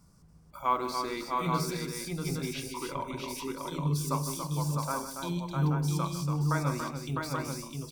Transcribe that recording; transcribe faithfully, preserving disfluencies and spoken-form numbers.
how to say innocent innocent Creole, innocent, innocent, innocent, innocent, innocent, finally innocent, innocent.